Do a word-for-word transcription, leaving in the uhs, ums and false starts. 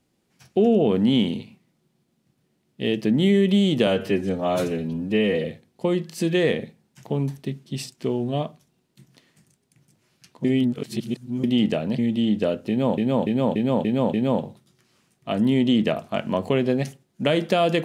O に、えっと、ニューリーダーっていうのがあるんで、こいつでコンテキストがニューリーダーね。ニューリーダーっていうのを、での、での、での、での、での、あ、ニューリーダー。はい。まあ、これでね、ライターで